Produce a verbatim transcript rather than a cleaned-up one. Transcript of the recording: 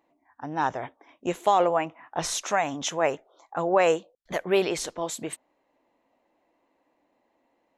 another. You're following a strange way, a way that really is supposed to be